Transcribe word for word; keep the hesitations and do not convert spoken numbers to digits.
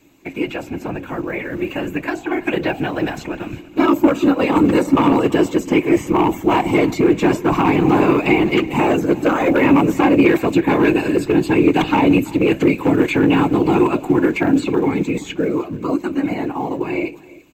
the adjustments on the carburetor because the customer could have definitely messed with them. Now, fortunately, on this model, it does just take a small flat head to adjust the high and low, and it has a diagram on the side of the air filter cover that is going to tell you the high needs to be a three-quarter turn out and the low a quarter turn, so we're going to screw both of them in all the way.